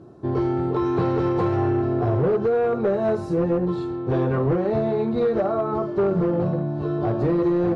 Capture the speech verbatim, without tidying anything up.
I heard the message, then I rang it off the hook. I did it.